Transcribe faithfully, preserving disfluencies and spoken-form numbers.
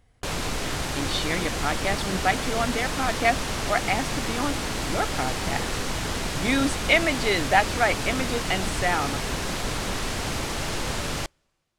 And share your podcast or invite you on their podcast or ask to be on your podcast. Use images. That's right, images and sound.